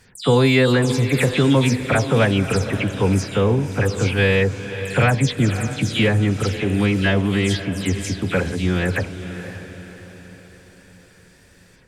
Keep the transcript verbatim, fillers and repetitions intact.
To je len taká filmovým spracovaním proste tých komiksov, pretože tradične vždy tiahnem proste v mojich najobľúbenejších detských superhrdinov, tak